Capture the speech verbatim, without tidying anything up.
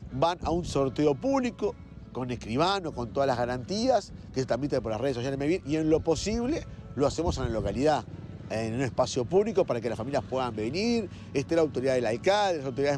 van a un sorteo público con escribano, con todas las garantías que se transmiten por las redes sociales Medivir, y en lo posible lo hacemos en la localidad, en un espacio público para que las familias puedan venir, esté la autoridad del alcalde, las autoridades